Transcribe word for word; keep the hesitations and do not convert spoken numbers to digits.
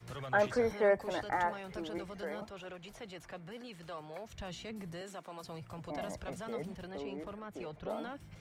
I'm pretty sure it's gonna ask mają także dowody na to, że rodzice dziecka byli w domu w czasie, gdy za pomocą ich komputera sprawdzano w internecie informacje o trumnach